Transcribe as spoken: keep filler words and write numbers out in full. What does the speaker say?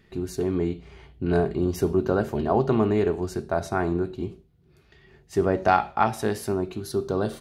aqui o seu e-mail na, em, sobre o telefone. A outra maneira, você tá saindo aqui, você vai estar tá acessando aqui o seu telefone.